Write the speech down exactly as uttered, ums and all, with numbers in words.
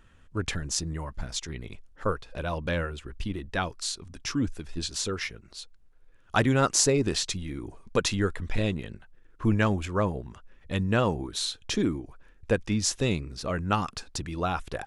returned Signor Pastrini, hurt at Albert's repeated doubts of the truth of his assertions. "I do not say this to you, but to your companion, who knows Rome, and knows, too, that these things are not to be laughed at.